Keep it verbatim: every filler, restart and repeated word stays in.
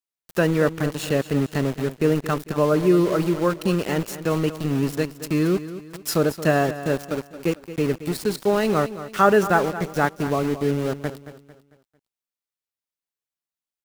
done your apprenticeship and you kind of you're feeling comfortable, are you are you working and still making music too, sort of to, to sort of get creative juices going, or how does that work exactly while you're doing your apprenticeship?